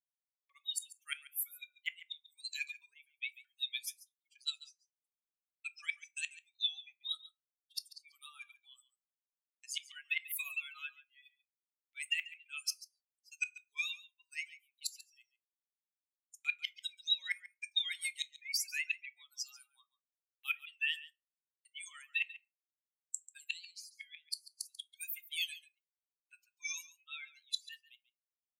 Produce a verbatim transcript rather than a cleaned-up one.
But I'm also praying for anyone who will ever believe in me from their message, which is us. I pray that they will all be one, just as you and I are one. As you were in me, Father, and I in you, may they be in us, so that the world will believe in you sent me. I give them glory, the glory you give me, so they may be one as I am one. I'm in them, and you are in me. May they experience such perfect unity that the world will know that you sent me,